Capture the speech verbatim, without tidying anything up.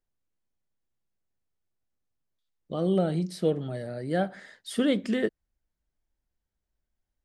Vallahi hiç sorma ya. Ya sürekli